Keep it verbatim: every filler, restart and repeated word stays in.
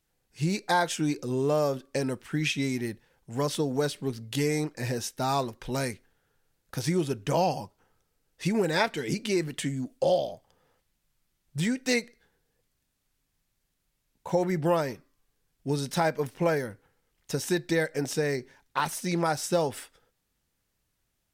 He actually loved and appreciated Russell Westbrook's game and his style of play because he was a dog. He went after it. He gave it to you all. Do you think Kobe Bryant was the type of player to sit there and say, I see myself